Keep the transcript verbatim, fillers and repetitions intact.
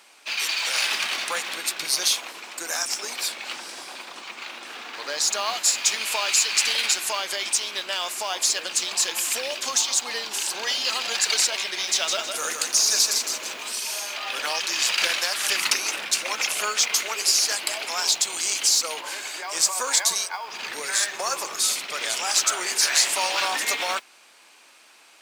Break pitch position, good athlete. Well, their starts, two five sixteens, a five eighteen, and now a five seventeen, so four pushes within three hundredths of a second of each other. Very consistent. Rinaldi's been that fifteen, twenty-first, twenty-second, last two heats, so his first heat was marvelous, but his last two heats he's fallen off the mark.